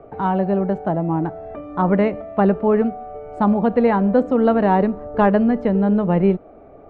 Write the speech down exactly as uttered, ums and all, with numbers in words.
ആളുകളുടെ സ്ഥലമാണ്. അവിടെ പലപ്പോഴും സമൂഹത്തിലെ അന്തസ്സുള്ളവരാരും കടന്നു ചെന്നെന്ന് വരില്ല.